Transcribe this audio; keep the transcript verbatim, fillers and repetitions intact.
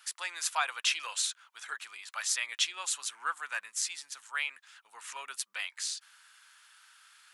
Explain this fight of Achilos with Hercules by saying Achilos was a river that in seasons of rain overflowed its banks.